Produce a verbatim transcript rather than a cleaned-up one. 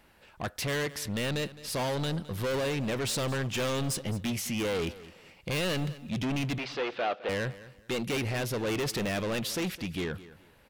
Arc'teryx, Mamet, Solomon, Volley, Neversummer, Jones, and B C A. And you do need to be safe out there. Bentgate has the latest in avalanche safety gear.